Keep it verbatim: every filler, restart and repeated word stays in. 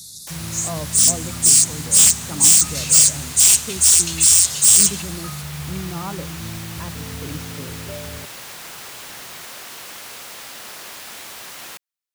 of all the stakeholders coming together and take the indigenous knowledge at its base.